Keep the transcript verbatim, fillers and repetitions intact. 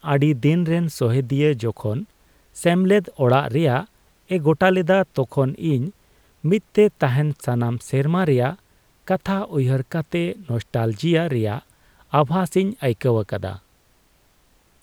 ᱟᱹᱰᱤ ᱫᱤᱱ ᱨᱮᱱ ᱥᱚᱦᱮᱫᱤᱭᱟᱹ ᱡᱚᱠᱷᱚᱱ ᱥᱮᱢᱞᱮᱫ ᱚᱲᱟᱜ ᱨᱮᱭᱟᱜ ᱮ ᱜᱚᱴᱟ ᱞᱮᱫᱟ ᱛᱚᱠᱷᱚᱱ ᱤᱧ ᱢᱤᱫᱛᱮ ᱛᱟᱦᱮᱸᱱ ᱥᱟᱱᱟᱢ ᱥᱮᱨᱢᱟ ᱨᱮᱭᱟᱜ ᱠᱟᱛᱷᱟ ᱩᱭᱦᱟᱹᱨ ᱠᱟᱛᱮ ᱱᱚᱥᱴᱟᱞᱡᱤᱭᱟ ᱨᱮᱭᱟᱜ ᱟᱵᱷᱟᱥ ᱤᱧ ᱟᱹᱭᱠᱟᱹᱣ ᱟᱠᱟᱫᱟ ᱾